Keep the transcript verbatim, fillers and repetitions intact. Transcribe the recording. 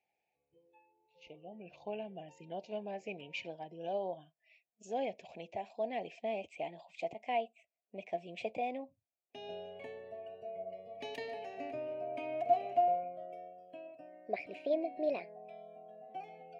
שלום לכל המאזינות והמאזינים של רדיו לאורה. זוהי התוכנית האחרונה לפני היציאה לחופשת הקיץ. מקווים שתהנו. מחליפים מילה.